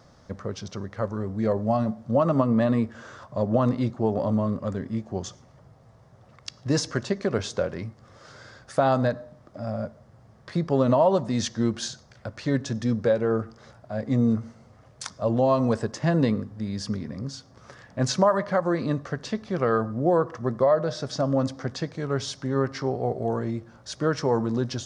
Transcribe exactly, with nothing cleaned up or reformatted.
approaches to recovery. We are one, one among many, uh, one equal among other equals. This particular study found that uh, people in all of these groups appeared to do better uh, in, along with attending these meetings. And Smart Recovery in particular worked regardless of someone's particular spiritual or, or, spiritual or religious